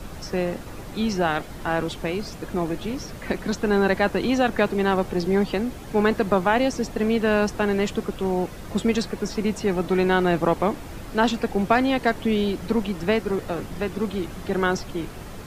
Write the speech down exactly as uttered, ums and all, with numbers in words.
се Изар Aerospace Technologies, кръстене на реката Изар, която минава през Мюнхен. В момента Бавария се стреми да стане нещо като космическата Силициева долина на Европа. Нашата компания, както и други две, две други германски